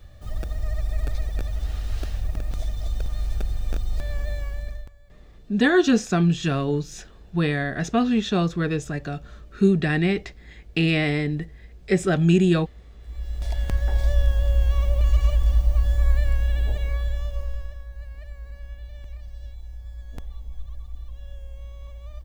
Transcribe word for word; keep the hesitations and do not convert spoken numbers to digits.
There are just some shows where, especially shows where there's like a whodunit and it's a mediocre.